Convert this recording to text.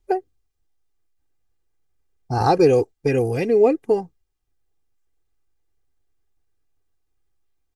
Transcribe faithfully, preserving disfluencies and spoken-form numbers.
Ah, pero, pero bueno, igual, pues.